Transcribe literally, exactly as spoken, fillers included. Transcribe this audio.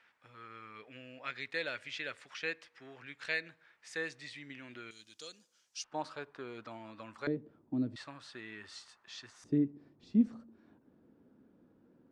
Euh, on, Agritel a affiché la fourchette pour l'Ukraine, seize à dix-huit millions de, de tonnes. Je pense être dans, dans le vrai en affichant ces, ces chiffres.